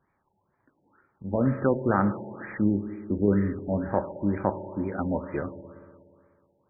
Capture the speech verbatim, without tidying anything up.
Faint o blant sydd hwn o'n hoffi hoci a mofio?